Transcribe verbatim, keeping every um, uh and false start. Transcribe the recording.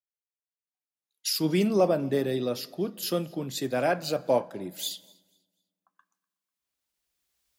Sovint la bandera i l'escut són considerats apòcrifs.